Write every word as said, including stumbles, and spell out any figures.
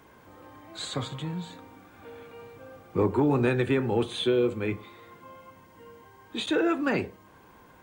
Sausages? Well, go on then if you must. Serve me. Serve me.